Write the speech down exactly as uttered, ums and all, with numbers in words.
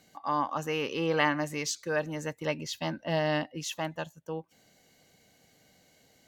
a, az élelmezés környezetileg is, fenn, is fenntartható.